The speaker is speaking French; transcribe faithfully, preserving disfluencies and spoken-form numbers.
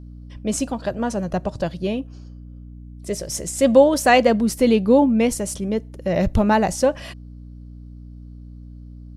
Mais si concrètement, ça ne t'apporte rien, c'est ça. C'est, c'est beau, ça aide à booster l'ego, mais ça se limite euh, pas mal à ça.